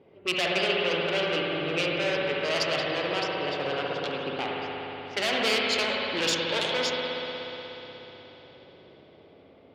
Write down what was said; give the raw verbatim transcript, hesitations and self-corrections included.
y también el control del cumplimiento de todas las normas y las ordenanzas municipales. Serán, de hecho, los ojos